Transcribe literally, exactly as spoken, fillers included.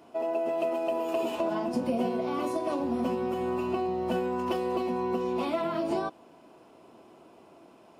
I took it as an omen.